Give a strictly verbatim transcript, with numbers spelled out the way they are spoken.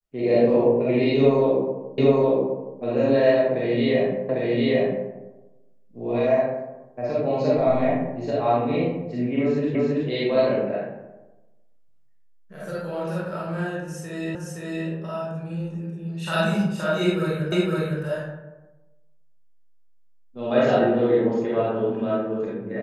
ठीक है, तो अगली जो जो पजल है या पहेली है पहेली है वो है, ऐसा कौन सा काम है जिसे आदमी जिंदगी में सिर्फ सिर्फ एक बार करता है। ऐसा कौन सा काम है जिससे से आदमी जिंदगी में शादी शादी एक बार ही करता एक बार ही करता है। तो भाई शादी तो हो रही है, उसके बाद दो तीन बार भी हो सकती है।